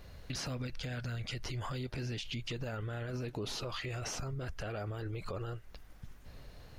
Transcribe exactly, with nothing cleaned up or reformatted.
ثابت کردند که تیم‌های پزشکی که در معرض گستاخی هستند بدتر عمل می‌کنند.